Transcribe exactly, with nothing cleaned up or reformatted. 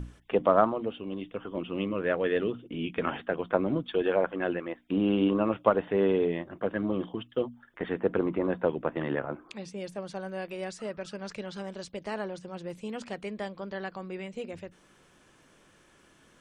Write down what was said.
que pagamos los suministros que consumimos de agua y de luz y que nos está costando mucho llegar a final de mes. Y no nos parece nos parece muy injusto que se esté permitiendo esta ocupación ilegal. Sí, estamos hablando de aquellas eh, personas que no saben respetar a los demás vecinos, que atentan contra la convivencia y que efectivamente